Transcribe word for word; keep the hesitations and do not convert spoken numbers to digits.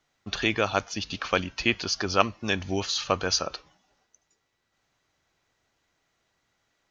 Träger hat sich die Qualität des gesamten Entwurfs verbessert.